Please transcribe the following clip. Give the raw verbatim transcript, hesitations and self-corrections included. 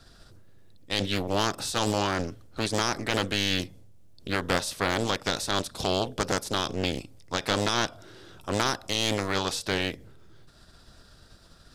and you want someone who's not going to be your best friend, like that sounds cold, but that's not me. Like I'm not, I'm not in real estate